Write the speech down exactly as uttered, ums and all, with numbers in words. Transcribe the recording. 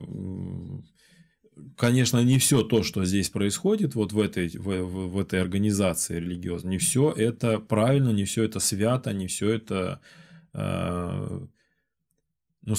конечно, не все то, что здесь происходит, вот в этой, в, в этой организации религиозной, не все это правильно, не все это свято, не все это, ну,